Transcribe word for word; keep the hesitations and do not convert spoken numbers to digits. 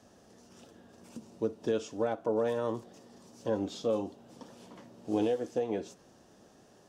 with this wrap around, and so when everything is